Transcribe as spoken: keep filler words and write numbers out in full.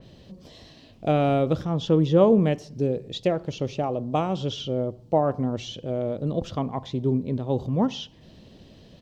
Uh, we gaan sowieso met de sterke sociale basispartners uh, een opschoonactie doen in de Hoge Mors.